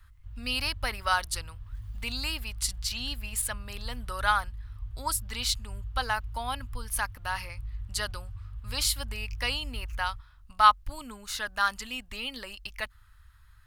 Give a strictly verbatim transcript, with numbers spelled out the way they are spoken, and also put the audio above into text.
ਮੇਰੇ ਪਰਿਵਾਰਜਨੋਂ, ਦਿੱਲੀ ਵਿੱਚ ਜੀ ਵੀਹ ਸੰਮੇਲਨ ਦੌਰਾਨ ਉਸ ਦ੍ਰਿਸ਼ ਨੂੰ ਭਲਾ ਕੌਣ ਭੁੱਲ ਸਕਦਾ ਹੈ, ਜਦੋਂ ਵਿਸ਼ਵ ਦੇ ਕਈ ਨੇਤਾ ਬਾਪੂ ਨੂੰ ਸ਼ਰਧਾਂਜਲੀ ਦੇਣ ਲਈ ਇਕੱਠੇ